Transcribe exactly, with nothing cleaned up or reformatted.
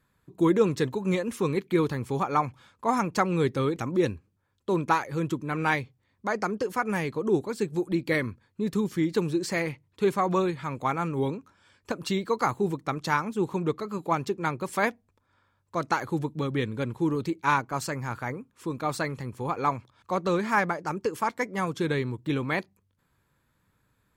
Cuối đường Trần Quốc Nghĩễn, phường Ít Kiêu, thành phố Hạ Long có hàng trăm người tới tắm biển. Tồn tại hơn chục năm nay, bãi tắm tự phát này có đủ các dịch vụ đi kèm như thu phí trông giữ xe, thuê phao bơi, hàng quán ăn uống. Thậm chí có cả khu vực tắm tráng dù không được các cơ quan chức năng cấp phép. Còn tại khu vực bờ biển gần khu đô thị A Cao Xanh Hà Khánh, phường Cao Xanh, thành phố Hạ Long, có tới hai bãi tắm tự phát cách nhau chưa đầy một ki lô mét.